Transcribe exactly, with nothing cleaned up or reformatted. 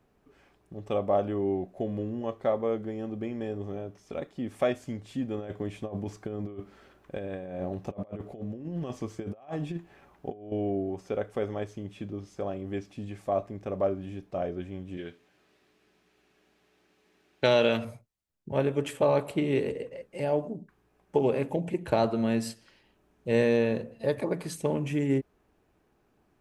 num trabalho comum acaba ganhando bem menos, né? Será que faz sentido, né, continuar buscando é, um trabalho comum na sociedade? Ou será que faz mais sentido, sei lá, investir de fato em trabalhos digitais hoje em dia? Cara, olha, eu vou te falar que é, é algo, pô, é complicado, mas é, é aquela questão de